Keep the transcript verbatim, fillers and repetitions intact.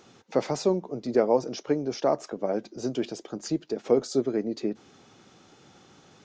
Verfassung und die daraus entspringende Staatsgewalt sind durch das Prinzip der Volkssouveränität